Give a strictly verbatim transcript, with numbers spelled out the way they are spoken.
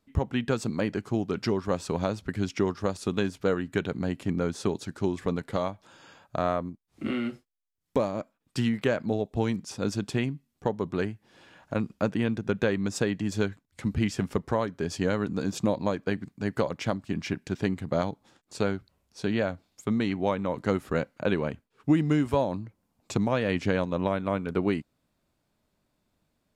probably doesn't make the call that George Russell has, because George Russell is very good at making those sorts of calls from the car. Um, mm. But do you get more points as a team? Probably. And at the end of the day, Mercedes are competing for pride this year, and it's not like they've, they've got a championship to think about. So, so yeah, for me, why not go for it? Anyway, we move on to my A J on the line line of the week.